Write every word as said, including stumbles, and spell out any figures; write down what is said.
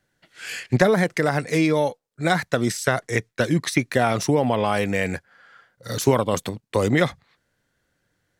Niin tällä hetkellähän ei ole nähtävissä, että yksikään suomalainen suoratoistotoimija